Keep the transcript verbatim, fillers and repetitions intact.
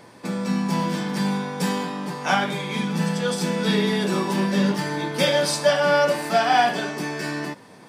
I could use just a little help. You can't start a fire